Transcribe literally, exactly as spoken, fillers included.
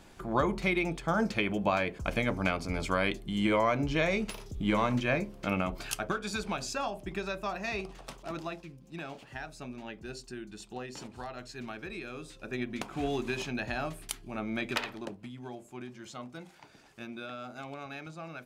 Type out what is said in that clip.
rotating turntable by, I think I'm pronouncing this right, Yonjay? Yonjay? I don't know. I purchased this myself because I thought, hey, I would like to, you know, have something like this to display some products in my videos. I think it'd be a cool addition to have when I'm making like a little B-roll footage or something. And uh, I went on Amazon and I